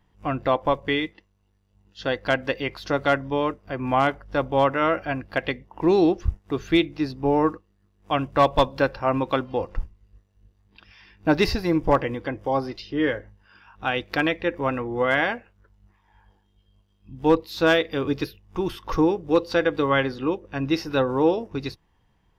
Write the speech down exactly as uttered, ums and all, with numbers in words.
on top of it. So I cut the extra cardboard, I mark the border and cut a groove to fit this board on top of the thermocol board. Now this is important, you can pause it here. I connected one wire, both side uh, with two screw, both side of the wire is loop, and this is the row which is